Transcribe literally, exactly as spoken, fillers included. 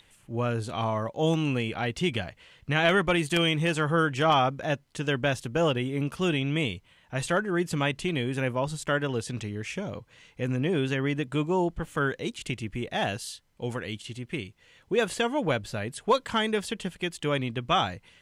was our only I T guy. Now everybody's doing his or her job at to their best ability, including me. I started to read some I T news, and I've also started to listen to your show. In the news, I read that Google will prefer H T T P S over H T T P. We have several websites. What kind of certificates do I need to buy?